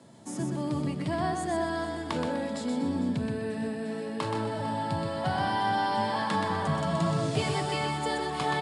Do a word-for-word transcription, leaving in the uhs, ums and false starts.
Because of the virgin birth. Oh, give a gift of